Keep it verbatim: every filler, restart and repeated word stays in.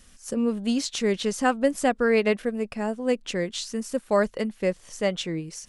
Some of these churches have been separated from the Catholic Church since the fourth and fifth centuries.